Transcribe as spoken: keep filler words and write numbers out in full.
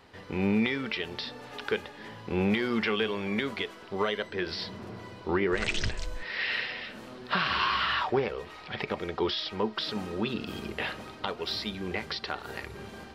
Nugent could nuge a little nougat right up his rear end. Ah, well, I think I'm gonna go smoke some weed. I will see you next time.